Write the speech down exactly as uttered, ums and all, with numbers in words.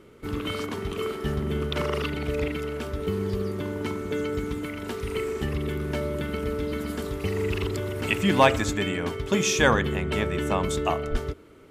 If you like this video, please share it and give a thumbs up.